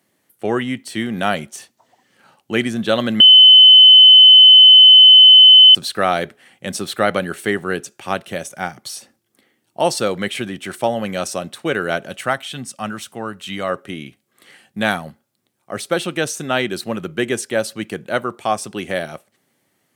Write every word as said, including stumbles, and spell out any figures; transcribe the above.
for you tonight. Ladies and gentlemen, subscribe and subscribe on your favorite podcast apps. Also, make sure that you're following us on Twitter at attractions underscore GRP. Now, our special guest tonight is one of the biggest guests we could ever possibly have.